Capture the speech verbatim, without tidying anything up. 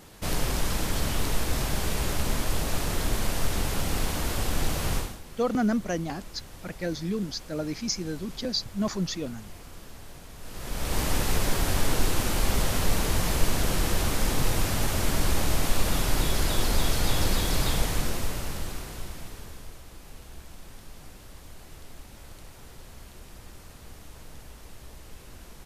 Tornen emprenyats perquè els llums de l'edifici de dutxes no funcionen.